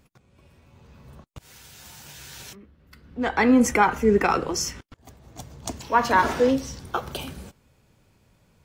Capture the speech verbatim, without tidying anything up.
The onions got through the goggles. Watch out, please. Okay.